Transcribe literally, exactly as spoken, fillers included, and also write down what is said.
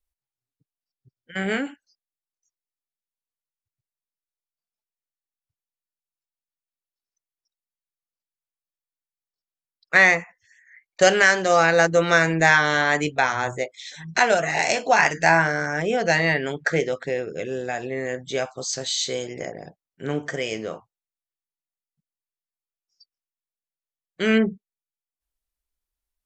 Mhm. Eh, tornando alla domanda di base, allora, e guarda, io Daniele non credo che la- l'energia possa scegliere, non credo. Mm,